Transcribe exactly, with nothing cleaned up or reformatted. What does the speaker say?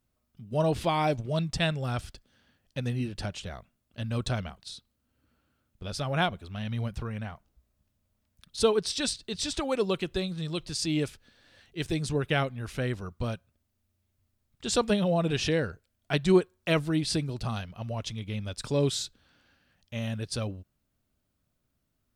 one oh five, one ten left, and they need a touchdown and no timeouts. But that's not what happened because Miami went three and out. So it's just it's just a way to look at things, and you look to see if if things work out in your favor. But just something I wanted to share. I do it every single time I'm watching a game that's close, and it's a